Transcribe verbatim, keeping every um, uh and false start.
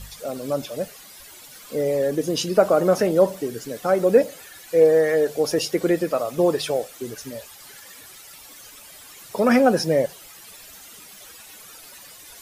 あの、なんでしょうね。えー、別に知りたくありませんよっていうですね、態度で、えー、こう接してくれてたらどうでしょうっていうですね。この辺がですね、